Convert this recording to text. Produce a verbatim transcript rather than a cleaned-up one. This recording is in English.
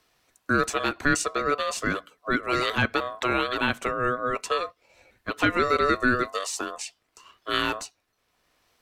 alternate possibilities like what really happened during and after World War Two, and probably every of these things. And